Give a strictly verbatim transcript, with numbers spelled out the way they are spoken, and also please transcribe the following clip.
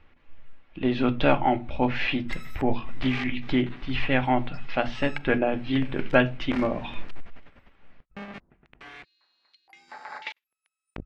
Les auteurs en profitent pour divulguer différentes facettes de la ville de Baltimore.